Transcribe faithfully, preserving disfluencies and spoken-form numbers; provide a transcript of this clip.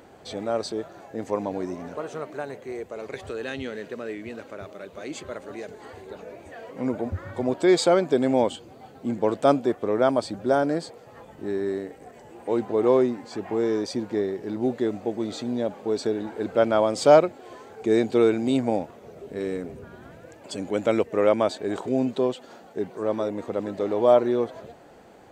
Accionarse en forma muy digna. ¿Cuáles son los planes que para el resto del año en el tema de viviendas para, para el país y para Florida? Bueno, como, como ustedes saben, tenemos importantes programas y planes. Eh, hoy por hoy se puede decir que el buque un poco insignia puede ser el, el plan Avanzar, que dentro del mismo eh, se encuentran los programas El Juntos, el programa de mejoramiento de los barrios,